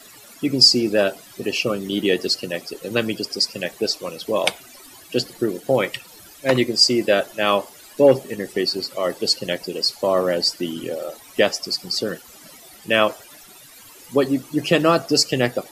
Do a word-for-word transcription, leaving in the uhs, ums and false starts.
you can see that it is showing media disconnected. And let me just disconnect this one as well, just to prove a point. And you can see that now both interfaces are disconnected as far as the uh, guest is concerned. Now, what you, you cannot disconnect the